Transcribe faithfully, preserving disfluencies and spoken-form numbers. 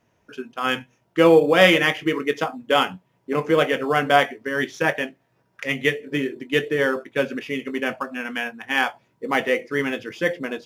of the time, go away and actually be able to get something done. You don't feel like you have to run back at the very second and get the to get there because the machine is going to be done printing in a minute and a half. It might take three minutes or six minutes,